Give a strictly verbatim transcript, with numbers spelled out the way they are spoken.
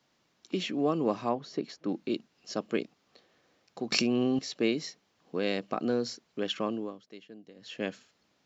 each one will house six to eight separate cooking spaces where partners restaurants will station their chefs